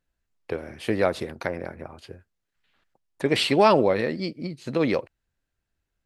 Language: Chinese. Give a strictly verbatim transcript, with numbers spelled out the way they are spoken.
对，睡觉前看一两小时，这个习惯我也一一直都有。